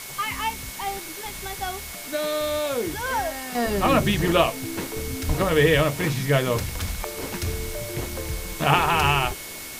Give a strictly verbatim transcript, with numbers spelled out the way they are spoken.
I, I, I dismissed myself. No! No! I'm gonna beat people up. I'm coming over here. I'm gonna finish these guys off. Ah!